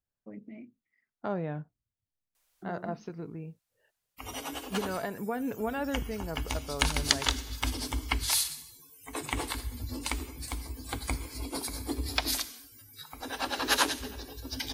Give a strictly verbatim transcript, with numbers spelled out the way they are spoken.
Point me. Oh yeah, uh, Um, absolutely. You know, and one one other thing ab- about him, like,